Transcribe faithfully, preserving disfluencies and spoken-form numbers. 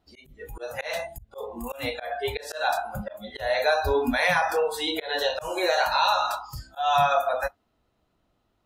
की जरूरत है। तो उन्होंने कहा ठीक है सर आपको मतलब मिल जाएगा। तो मैं आप लोगों से ये कहना चाहता हूँ कि अगर आप आ, पता